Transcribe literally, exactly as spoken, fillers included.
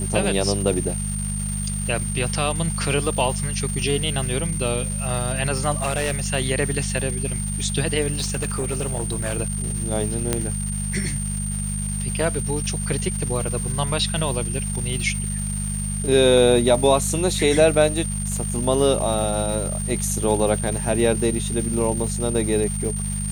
İnsanın evet. yanında bir de. Ya yatağımın kırılıp altının çökeceğine inanıyorum da en azından araya mesela yere bile serebilirim. Üstüme devrilirse de kıvrılırım olduğum yerde. Aynen öyle. Peki abi bu çok kritikti bu arada. Bundan başka ne olabilir? Bunu iyi düşündük. Ee, ya bu aslında şeyler bence satılmalı aa, ekstra olarak. Hani her yerde erişilebilir olmasına da gerek yok.